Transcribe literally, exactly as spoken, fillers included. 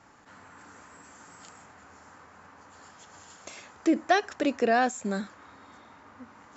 ты так прекрасна